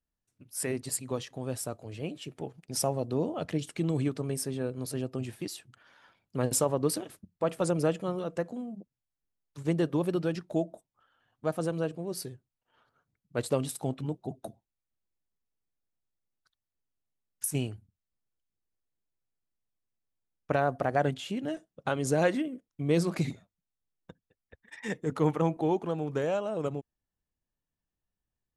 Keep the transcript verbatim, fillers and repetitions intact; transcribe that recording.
Você disse que gosta de conversar com gente, pô, em Salvador, acredito que no Rio também seja, não seja tão difícil, mas em Salvador você pode fazer amizade com- até com vendedor, vendedor de coco, vai fazer amizade com você. Vai te dar um desconto no coco. Sim, pra, pra garantir, né, a amizade, mesmo que eu comprar um coco na mão dela, ou na mão...